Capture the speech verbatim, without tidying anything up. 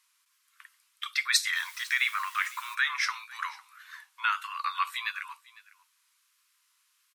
Tutti questi enti derivano dal Convention Bureau, nato alla fine della